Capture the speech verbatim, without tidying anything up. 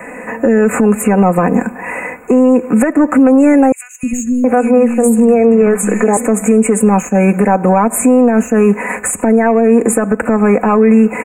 funkcjonowania. I według mnie najważniejszym dniem jest to zdjęcie z naszej graduacji, naszej wspaniałej, zabytkowej auli.